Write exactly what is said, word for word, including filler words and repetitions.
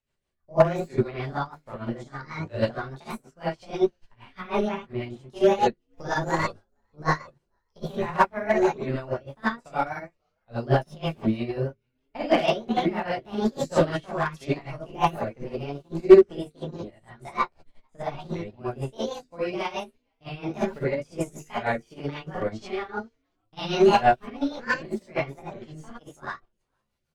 or through whenever from original advert on the Justice Question. I highly recommend you do it. Love, love, love. If you have her, let me know what your thoughts are. I would love to hear from you. Anyway, thank you so much for watching. I hope you guys liked the video. If you do, please give me a thumbs up so that I can make more of these videos for you guys. And don't forget to subscribe to my channel. And uh, find me on Instagram at Socky Swap.